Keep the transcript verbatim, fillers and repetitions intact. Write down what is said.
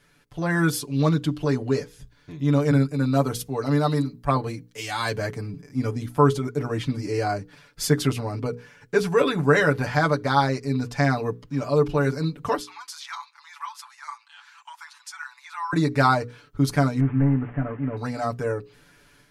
players wanted to play with, you know, in a, in another sport. I mean, I mean, probably A I back in, you know, the first iteration of the A I Sixers run. But it's really rare to have a guy in the town where, you know, other players – and Carson Wentz is young. I mean, he's relatively young, all things considered. And he's already a guy whose kind of – whose name is kind of, you know, ringing out there.